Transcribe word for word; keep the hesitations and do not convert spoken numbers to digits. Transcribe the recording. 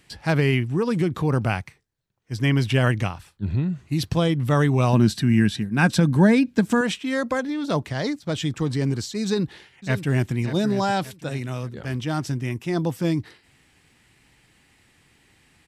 have a really good quarterback. His name is Jared Goff. Mm-hmm. He's played very well in his two years here. Not so great the first year, but he was okay, especially towards the end of the season after Anthony after Lynn Anthony, left, Anthony, uh, you know, yeah. Ben Johnson, Dan Campbell thing.